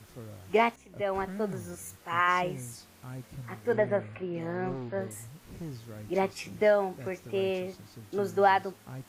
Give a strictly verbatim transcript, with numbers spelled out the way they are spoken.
Gratidão a todos os pais, a todas as crianças. Gratidão por ter nos doado